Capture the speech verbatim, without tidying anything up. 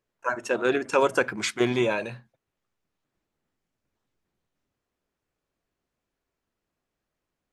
Tabii tabii, öyle bir tavır takılmış belli yani.